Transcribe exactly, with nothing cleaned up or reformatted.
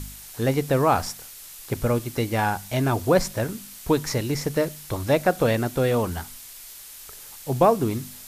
λέγεται Rust και πρόκειται για ένα western που εξελίσσεται τον δέκατο ένατο αιώνα. Ο Baldwin